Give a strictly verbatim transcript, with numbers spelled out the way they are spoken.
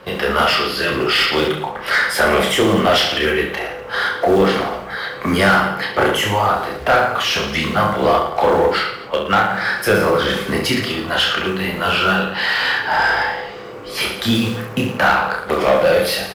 нашу землю швидко. Саме в цьому наш пріоритет. Кожного дня працювати так, щоб війна була коротша. Однак це залежить не тільки від наших людей, на жаль, які і так викладаються